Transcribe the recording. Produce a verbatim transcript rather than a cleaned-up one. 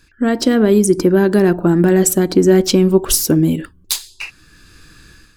Lwaki abayizi tebaagala kwambala ssaati za kyenvu ku ssomero?